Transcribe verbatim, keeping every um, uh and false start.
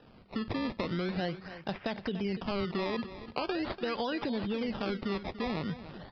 People that may have affected the entire globe. Others, their origin is really hard to explain.